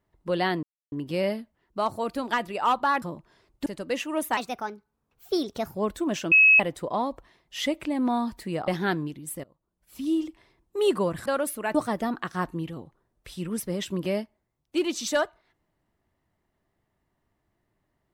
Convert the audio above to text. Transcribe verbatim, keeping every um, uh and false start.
بلند میگه با خورتوم قدری آب بر تو تو بشور و سجده کن. فیل که خورتومش رو میبره تو آب، شکل ماه توی به هم میریزه. فیل میگرخه و صورت دو قدم عقب میره. پیروز بهش میگه دیدی چی شد؟